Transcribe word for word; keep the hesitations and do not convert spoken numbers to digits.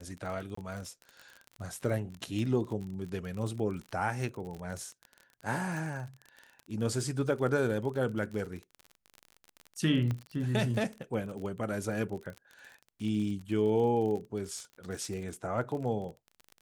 necesitaba algo más, más tranquilo, con, de menos voltaje, como más... Ah, y no sé si tú te acuerdas de la época del BlackBerry. Sí, sí, sí, sí. Bueno, fue para esa época. Y yo, pues, recién estaba como